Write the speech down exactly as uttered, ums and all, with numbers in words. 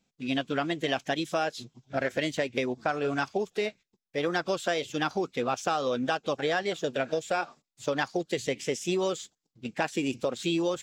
y que naturalmente las tarifas, la referencia hay que buscarle un ajuste, pero una cosa es un ajuste basado en datos reales, otra cosa son ajustes excesivos y casi distorsivos